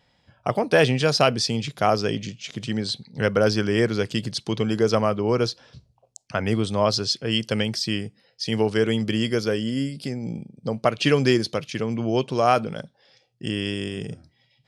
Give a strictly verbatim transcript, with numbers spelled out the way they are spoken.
Acontece, a gente já sabe, sim, de casos aí de, de times é, brasileiros aqui que disputam ligas amadoras, amigos nossos aí também que se, se envolveram em brigas aí que não partiram deles, partiram do outro lado, né? E,